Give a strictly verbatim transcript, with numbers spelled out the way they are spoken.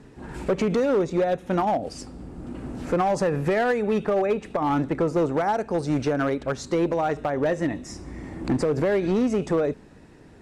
What you do is you add phenols. Phenols have very weak OH bonds because those radicals you generate are stabilized by resonance. And so it's very easy to